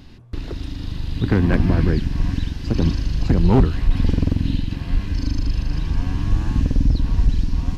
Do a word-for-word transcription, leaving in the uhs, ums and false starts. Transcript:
Look at her neck vibrate. It's like a, it's like a motor.